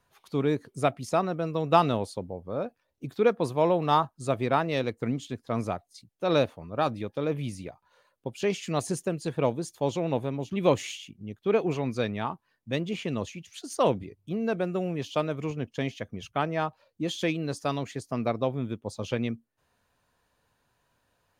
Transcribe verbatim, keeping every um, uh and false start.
w których zapisane będą dane osobowe i które pozwolą na zawieranie elektronicznych transakcji. Telefon, radio, telewizja. Po przejściu na system cyfrowy stworzą nowe możliwości. Niektóre urządzenia będzie się nosić przy sobie, inne będą umieszczane w różnych częściach mieszkania, jeszcze inne staną się standardowym wyposażeniem